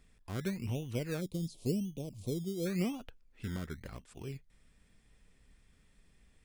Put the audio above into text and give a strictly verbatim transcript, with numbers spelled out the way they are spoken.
"I don't know whether I can swim that vogel or not," he muttered doubtfully.